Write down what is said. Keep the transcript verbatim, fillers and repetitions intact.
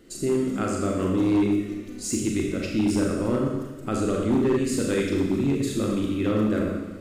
هستیم از برنامه سیکی بهداشتی زبان از رادیو دری صدای جمهوری اسلامی ایران در